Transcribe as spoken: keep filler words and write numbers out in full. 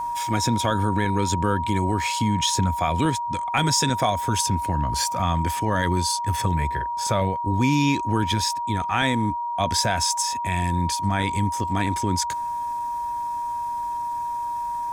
My cinematographer, Rand Rosenberg, you know, we're huge cinephiles. We're, I'm a cinephile first and foremost, um, before I was a filmmaker. So we were just, you know, I'm obsessed, and my influ- my influence